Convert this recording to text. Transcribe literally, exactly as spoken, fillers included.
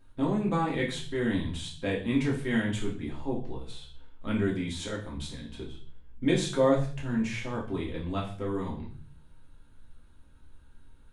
Knowing by experience that interference would be hopeless under these circumstances, Miss Garth turned sharply and left the room.